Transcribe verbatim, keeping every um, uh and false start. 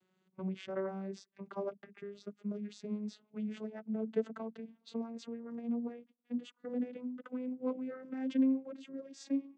When we shut our eyes and call up pictures of familiar scenes, we usually have no difficulty so long as we remain awake and discriminating between what we are imagining and what is really seen.